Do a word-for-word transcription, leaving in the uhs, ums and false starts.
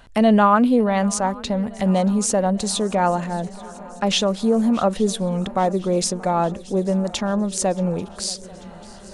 And anon he ransacked him, and then he said unto Sir Galahad, I shall heal him of his wound by the grace of God within the term of seven weeks.